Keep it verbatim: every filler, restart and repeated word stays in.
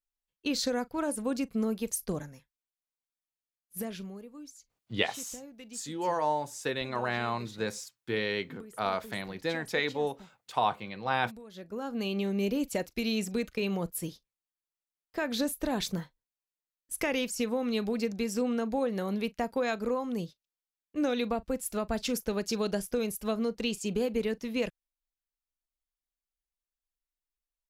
и широко разводит ноги в стороны. Зажмуриваюсь. Yes. So you are all sitting around this big uh, family dinner table, talking and laughing. Боже, главное не умереть от переизбытка эмоций. Как же страшно. Скорее всего, мне будет безумно больно, он ведь такой огромный. Но любопытство почувствовать его достоинство внутри себя берет вверх.